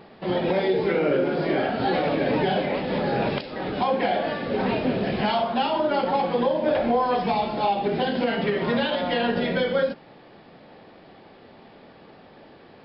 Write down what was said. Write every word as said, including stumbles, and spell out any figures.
Okay. Now, now we're going to talk a little bit more about uh, potential energy, kinetic energy, but